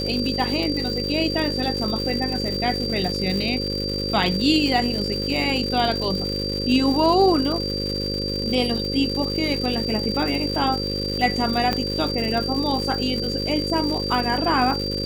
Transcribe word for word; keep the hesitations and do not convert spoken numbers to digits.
e invita gente, no sé qué y tal. Entonces las chamas cuentan acerca de sus relaciones fallidas y no sé qué y toda la cosa. Y hubo uno de los tipos que con las que las tipas habían estado. La chama era TikToker, era famosa, y entonces el chamo agarraba,